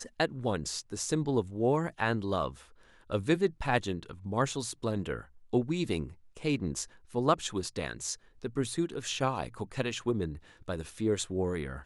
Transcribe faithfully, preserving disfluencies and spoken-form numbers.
At once the symbol of war and love, a vivid pageant of martial splendor, a weaving, cadence, voluptuous dance, the pursuit of shy, coquettish women by the fierce warrior.